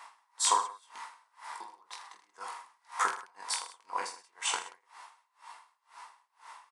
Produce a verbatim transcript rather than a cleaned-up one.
sort of fluid to be the predominant source of noise into your surgery.